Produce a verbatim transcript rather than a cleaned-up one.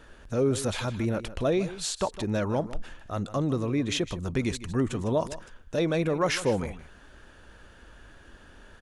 Those that had been at play stopped in their romp, and under the leadership of the biggest brute of the lot, they made a rush for me.